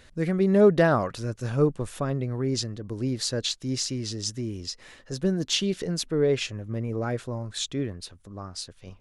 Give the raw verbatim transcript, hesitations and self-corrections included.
There can be no doubt that the hope of finding reason to believe such theses as these has been the chief inspiration of many lifelong students of philosophy.